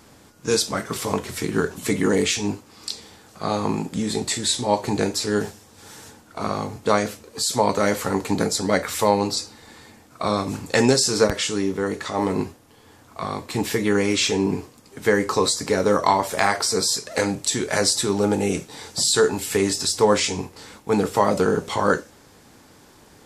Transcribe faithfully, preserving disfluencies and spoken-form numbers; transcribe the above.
this microphone configura configuration um, using two small condenser, uh, diaph small diaphragm condenser microphones. Um, and this is actually a very common uh, configuration, very close together, off axis, and to as to eliminate certain phase distortion when they're farther apart.